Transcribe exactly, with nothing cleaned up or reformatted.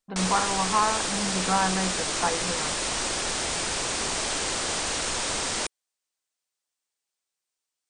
in Guadalajara and in the dry lake of Sayula.